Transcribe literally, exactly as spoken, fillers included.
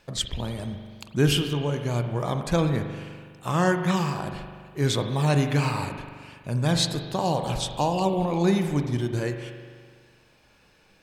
God's plan. This is the way God works. I'm telling you, our God is a mighty God. And that's the thought. That's all I want to leave with you today.